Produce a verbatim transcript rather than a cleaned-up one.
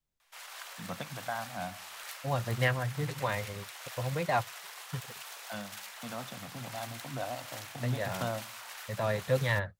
Chỉ có Tech Việt Nam hả? Đúng rồi, Việt Nam thôi, chứ nước ngoài thì tôi không biết đâu. Ờ, cái đó chẳng phải Tech Việt Nam cũng được, tôi không Bây biết giờ thì tôi trước nha.